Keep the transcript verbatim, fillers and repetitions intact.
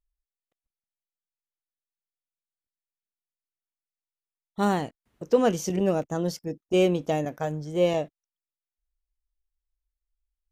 はい。お泊まりするのが楽しくって、みたいな感じで、